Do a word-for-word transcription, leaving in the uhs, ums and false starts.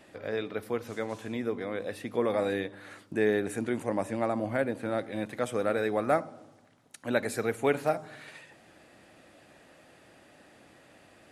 El refuerzo que hemos tenido, que es psicóloga de, del Centro de Información a la Mujer, en este caso del área de igualdad, en la que se refuerza